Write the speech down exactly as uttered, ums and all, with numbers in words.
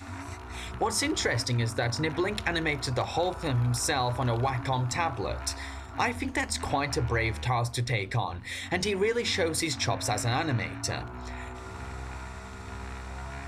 What's interesting is that Nibelink animated the whole film himself on a Wacom tablet. I think that's quite a brave task to take on, and he really shows his chops as an animator.